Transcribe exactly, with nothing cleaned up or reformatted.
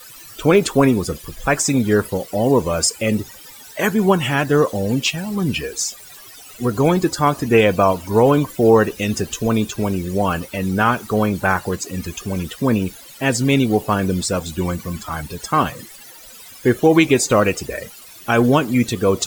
twenty twenty was a perplexing year for all of us, and everyone had their own challenges. We're going to talk today about growing forward into twenty twenty-one and not going backwards into twenty twenty, as many will find themselves doing from time to time. Before we get started today, I want you to go to